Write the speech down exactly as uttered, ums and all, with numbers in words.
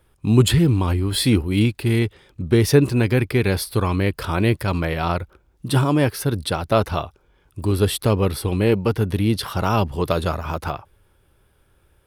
मुझे मायूसी हुई कि बेसेंट नगर के रेस्तरां में खाने का मेयार, जहां मैं अक्सर जाता था, गुज़श्ता बरसों में बतदरीज खराब होता जा रहा था।